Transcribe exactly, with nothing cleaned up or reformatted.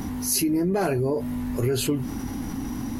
Sin embargo, resultó